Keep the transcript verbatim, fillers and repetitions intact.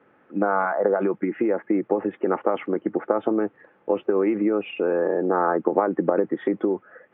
να εργαλειοποιηθεί αυτή η υπόθεση και να φτάσουμε εκεί που φτάσαμε, ώστε ο ίδιος ε, να υποβάλει την παραίτησή του